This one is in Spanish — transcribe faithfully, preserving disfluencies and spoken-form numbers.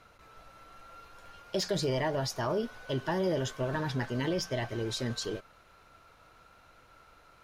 Es considerado hasta hoy el padre de los programas matinales de la televisión chilena.